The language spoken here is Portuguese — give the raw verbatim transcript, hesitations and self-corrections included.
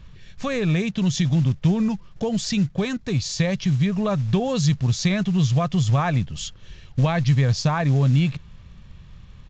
Foi eleito no segundo turno com cinquenta e sete vírgula doze por cento dos votos válidos. O adversário Onig